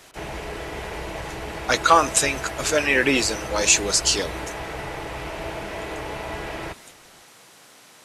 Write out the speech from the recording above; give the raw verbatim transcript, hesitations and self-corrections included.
I can't think of any reason why she was killed.